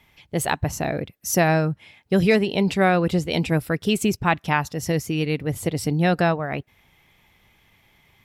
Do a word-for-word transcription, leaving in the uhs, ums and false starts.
this episode. So you'll hear the intro, which is the intro for Casey's podcast associated with Citizen Yoga, where I